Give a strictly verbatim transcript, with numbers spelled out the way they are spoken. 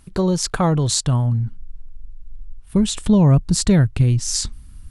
Nicholas Cardlestone. First floor up the staircase.